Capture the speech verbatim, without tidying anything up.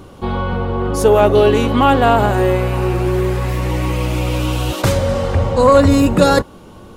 So I go live my life. Only God